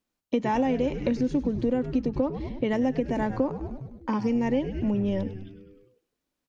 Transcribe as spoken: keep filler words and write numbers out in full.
Eta hala ere, ez duzu kultura aurkituko eraldaketarako agendaren muinean.